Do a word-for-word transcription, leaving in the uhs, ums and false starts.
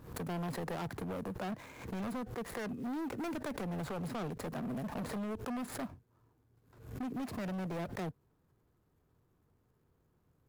jotain asioita aktivoitetaan. Niin osaatteko te, minkä, minkä takia meillä Suomessa vallitsee tämmöinen? Onko se muuttumassa? Mik, miksi meidän media käyttää?